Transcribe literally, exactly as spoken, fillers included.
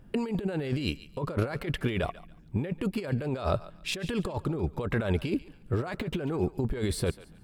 Badminton అనేది ఒక racket క్రీడ. నెట్టుకి అడ్డంగా షటిల్ కాక్ను కొట్టడానికి ర్యాకెట్లను ఉపయోగిస్తారు.